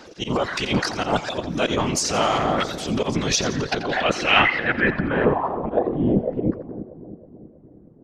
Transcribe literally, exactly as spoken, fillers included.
Iwa piękna, oddająca cudowność jakby tego pasa, rytmy i